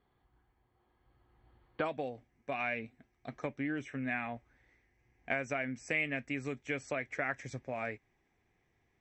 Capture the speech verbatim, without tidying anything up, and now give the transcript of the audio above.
double by a couple years from now, as I'm saying that these look just like Tractor Supply.